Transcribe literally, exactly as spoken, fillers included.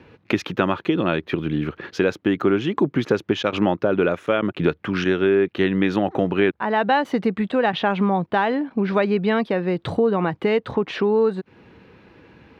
Qu'est-ce qui t'a marqué dans la lecture du livre? C'est l'aspect écologique ou plus l'aspect charge mentale de la femme qui doit tout gérer, qui a une maison encombrée? À la base, c'était plutôt la charge mentale, où je voyais bien qu'il y avait trop dans ma tête, trop de choses.